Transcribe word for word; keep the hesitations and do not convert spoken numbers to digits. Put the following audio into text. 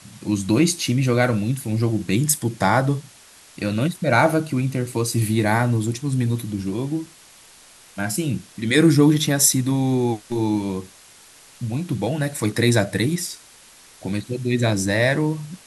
Os dois times jogaram muito, foi um jogo bem disputado. Eu não esperava que o Inter fosse virar nos últimos minutos do jogo. Mas assim, primeiro jogo já tinha sido muito bom, né? Que foi três a três. Começou dois a zero.